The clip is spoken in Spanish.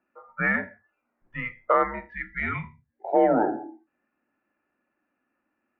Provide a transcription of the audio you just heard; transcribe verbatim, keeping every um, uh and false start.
de The Amityville Horror.